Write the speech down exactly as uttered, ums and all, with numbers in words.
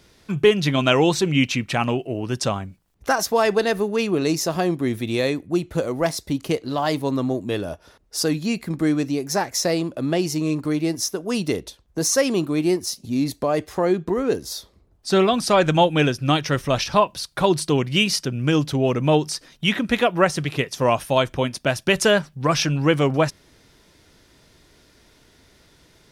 and binging on their awesome YouTube channel all the time. That's why whenever we release a homebrew video, we put a recipe kit live on the Malt Miller, so you can brew with the exact same amazing ingredients that we did. The same ingredients used by pro brewers. So alongside the Malt Miller's nitro-flushed hops, cold-stored yeast and milled-to-order malts, you can pick up recipe kits for our Five Points Best Bitter, Russian River West...